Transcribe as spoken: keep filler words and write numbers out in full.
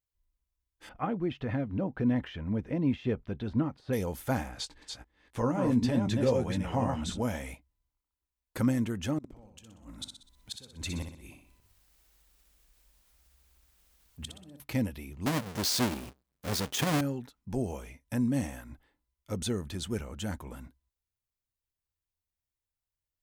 I wish to have no connection with any ship that does not sail fast, for I intend to go in harm's way. Commander John Paul Jones, seventeen eighty. John F. Kennedy loved the sea as a child, boy, and man, observed his widow Jacqueline.